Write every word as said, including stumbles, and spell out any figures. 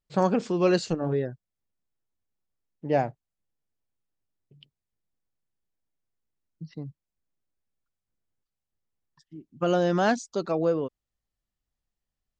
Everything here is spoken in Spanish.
Como que el fútbol es su novia. Ya. Sí. Sí. Por lo demás, toca huevos.